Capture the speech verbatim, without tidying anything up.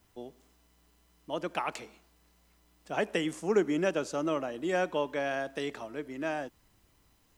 攞咗假期，就喺地府裏邊咧就上到嚟呢一個嘅地球裏邊咧。